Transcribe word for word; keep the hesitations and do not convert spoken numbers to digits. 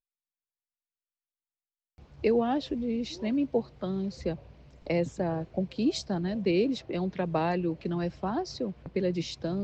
Eu acho de extrema importância essa conquista, né, deles. É um trabalho que não é fácil pela distância.